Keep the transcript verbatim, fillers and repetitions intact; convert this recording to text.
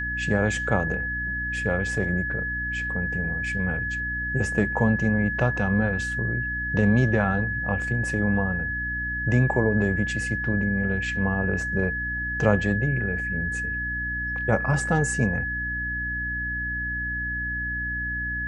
și iarăși cade și iarăși se ridică și continuă și merge. Este continuitatea mersului de mii de ani al ființei umane, dincolo de vicisitudinile și mai ales de tragediile ființei. Iar asta în sine